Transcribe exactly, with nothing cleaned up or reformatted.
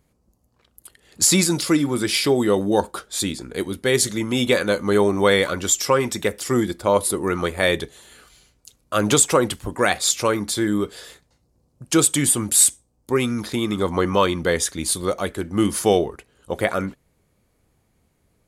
Season three was a show your work season. It was basically me getting out of my own way and just trying to get through the thoughts that were in my head and just trying to progress, trying to just do some spring cleaning of my mind basically so that I could move forward. Okay, and